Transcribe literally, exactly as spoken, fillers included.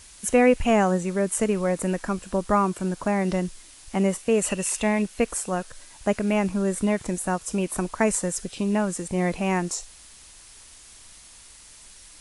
was very pale as he rode citywards in the comfortable brougham from the Clarendon, and his face had a stern, fixed look, like a man who has nerved himself to meet some crisis which he knows is near at hand.